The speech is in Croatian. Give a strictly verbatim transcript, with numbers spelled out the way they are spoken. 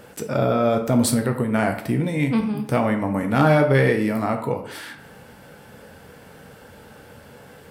Uh, tamo su nekako i najaktivniji, mm-hmm. tamo imamo i najave i onako